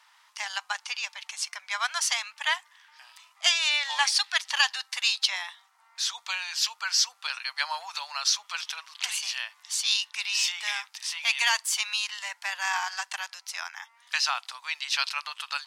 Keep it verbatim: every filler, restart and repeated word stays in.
alla batteria perché si cambiavano sempre, e poi la super traduttrice. Super, super, super, che abbiamo avuto una super traduttrice. Eh sì, Sigrid, Sigrid, Sigrid. E grazie mille per la traduzione. Esatto, quindi ci ha tradotto dal